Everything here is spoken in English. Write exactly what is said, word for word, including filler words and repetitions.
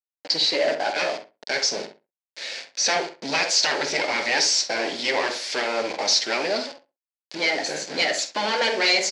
to share about oh, it. Excellent. So let's start with the obvious. Uh, you are from Australia? Yes, yes. Born and raised